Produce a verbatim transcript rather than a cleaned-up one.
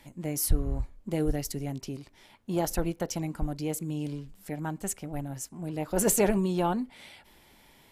de su deuda estudiantil. Y hasta ahorita tienen como diez mil firmantes, que bueno, es muy lejos de ser un millón.